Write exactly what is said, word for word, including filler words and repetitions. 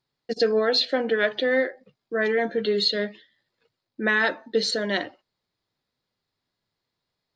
Is divorced from director, writer and producer Matt Bissonette.